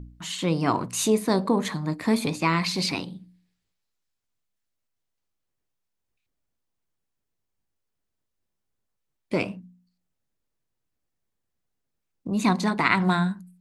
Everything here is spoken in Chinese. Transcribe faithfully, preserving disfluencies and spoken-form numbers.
是由七色构成的科学家是谁？对，你想知道答案吗？